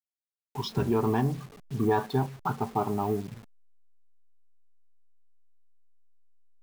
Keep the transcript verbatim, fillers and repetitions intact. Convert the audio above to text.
Posteriorment viatja a Cafarnaüm.